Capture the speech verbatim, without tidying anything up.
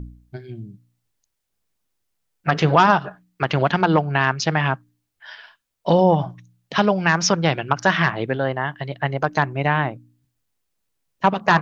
อืมหมายถึงว่าหมายถึงว่าถ้ามันลงน้ำใช่ไหมครับโอ้ถ้าลงน้ำส่วนใหญ่มันมักจะหายไปเลยนะอันนี้อันนี้ประกันไม่ได้ถ้าประกัน